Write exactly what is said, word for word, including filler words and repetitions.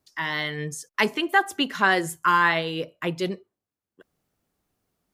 And I think that's because I I didn't